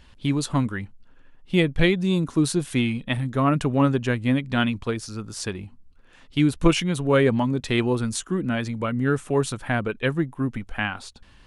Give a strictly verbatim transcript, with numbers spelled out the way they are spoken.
He was hungry. He had paid the inclusive fee and had gone into one of the gigantic dining places of the city. He was pushing his way among the tables and scrutinizing by mere force of habit every group he passed.